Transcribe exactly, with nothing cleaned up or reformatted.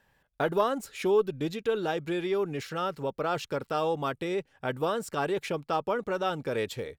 Advance શોધ digital લાઇબ્રેરીઓ નિષ્ણાત વપરાશકર્તાઓ માટે એડવાન્સ કાર્યક્ષમતા પણ પ્રદાન કરે છે.